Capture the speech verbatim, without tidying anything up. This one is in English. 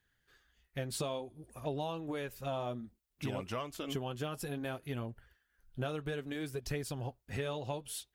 And so, along with um, Juwan Johnson, Juwan Johnson, and now you know another bit of news that Taysom Hill hopes